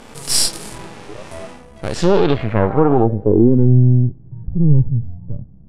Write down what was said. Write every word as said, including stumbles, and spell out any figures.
Right, so what we're looking for, what are we looking for? We want to put away some stuff.